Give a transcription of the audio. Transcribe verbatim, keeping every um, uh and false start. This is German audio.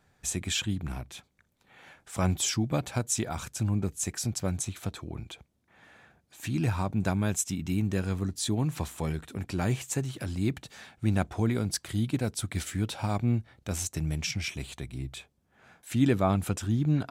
sie geschrieben hat. Franz Schubert hat sie achtzehnhundertsechsundzwanzig vertont. Viele haben damals die Ideen der Revolution verfolgt und gleichzeitig erlebt, wie Napoleons Kriege dazu geführt haben, dass es den Menschen schlechter geht. Viele waren vertrieben,